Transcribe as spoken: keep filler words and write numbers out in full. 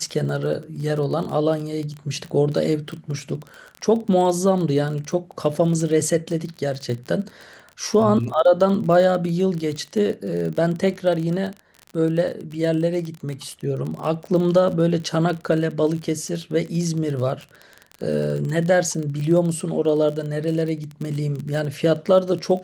kenarı yer olan Alanya'ya gitmiştik. Orada ev tutmuştuk. Çok muazzamdı yani, çok kafamızı resetledik gerçekten. Şu an Hı. aradan bayağı bir yıl geçti. Ee, Ben tekrar yine böyle bir yerlere gitmek istiyorum. Aklımda böyle Çanakkale, Balıkesir ve İzmir var. Ee, ne dersin, biliyor musun oralarda nerelere gitmeliyim? Yani fiyatlar da çok